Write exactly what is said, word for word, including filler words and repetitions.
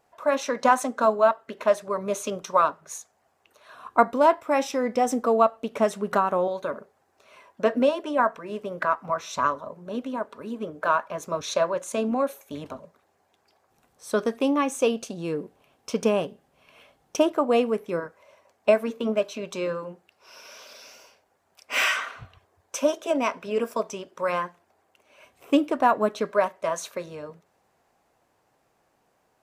pressure doesn't go up because we're missing drugs. Our blood pressure doesn't go up because we got older. But maybe our breathing got more shallow. Maybe our breathing got, as Moshe would say, more feeble. So the thing I say to you today, take away with your everything that you do. Take in that beautiful deep breath. Think about what your breath does for you.